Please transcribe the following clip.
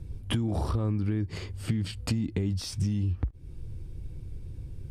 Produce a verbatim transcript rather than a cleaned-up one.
two hundred fifty H D.